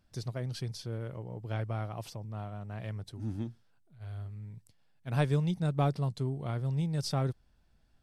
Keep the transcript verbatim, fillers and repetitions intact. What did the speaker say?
Het is nog enigszins uh, op, op rijbare afstand naar, naar Emmen toe. Mm-hmm. Um, en hij wil niet naar het buitenland toe. Hij wil niet naar het zuiden.